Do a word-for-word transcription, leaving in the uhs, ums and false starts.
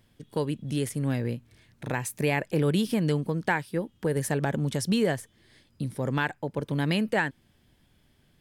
COVID diecinueve. Rastrear el origen de un contagio puede salvar muchas vidas. Informar oportunamente a